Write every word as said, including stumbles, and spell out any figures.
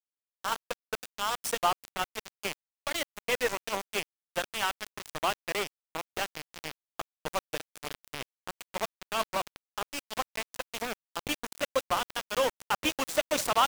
काम से वापस आते होंगे, बड़े थके हुए होते होंगे, घर में आकर कुछ सवाल करें तो हम क्या कहते हैं, बहुत गलत हो रही है, बहुत गुनाह हुआ, अभी बहुत टेंशन में हूँ, अभी मुझसे कोई बात ना करो, अभी मुझसे कोई सवाल